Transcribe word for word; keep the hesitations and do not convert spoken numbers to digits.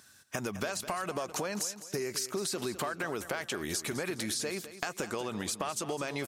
And the best part about Quince, they exclusively partner with factories committed to safe, ethical, and responsible manufacturing.